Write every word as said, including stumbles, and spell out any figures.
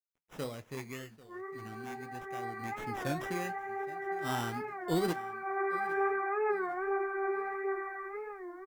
So I figured, you know, maybe this guy would make some sense here. Um, over the